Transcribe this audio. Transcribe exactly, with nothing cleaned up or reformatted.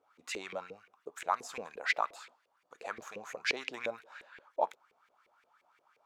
Die Themen Bepflanzung in der Stadt, Bekämpfung von Schädlingen, ob